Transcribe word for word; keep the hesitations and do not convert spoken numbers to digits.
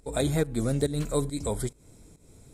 I have given the link of the official